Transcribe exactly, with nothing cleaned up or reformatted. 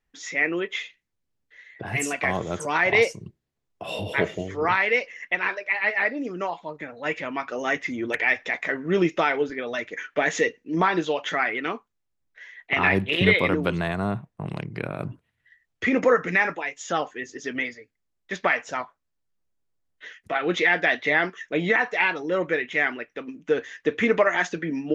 sandwich. That's, and like oh, I fried awesome. it. Oh. I fried it, and I like I I didn't even know if I was gonna like it. I'm not gonna lie to you. Like I I really thought I wasn't gonna like it, but I said might as well try, you know. And I, I ate peanut it, butter it banana. Was... Oh my god. Peanut butter banana by itself is is amazing, just by itself. But once you add that jam, like you have to add a little bit of jam. Like the the the peanut butter has to be more